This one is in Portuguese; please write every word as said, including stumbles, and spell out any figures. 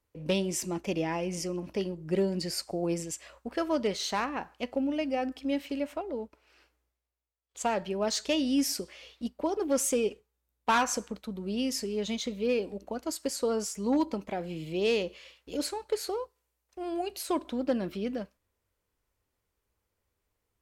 bens materiais, eu não tenho grandes coisas. O que eu vou deixar é como o legado que minha filha falou. Sabe? Eu acho que é isso. E quando você passa por tudo isso e a gente vê o quanto as pessoas lutam para viver, eu sou uma pessoa muito sortuda na vida.